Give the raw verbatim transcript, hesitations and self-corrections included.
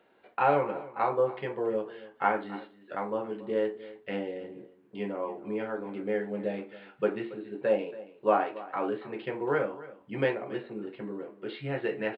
I don't know. I love Kim Burrell. I just I love her to death, and you know, me and her gonna get married one day. But this is the thing. Like, I listen to Kim Burrell. You may not listen to Kim Burrell, but she has that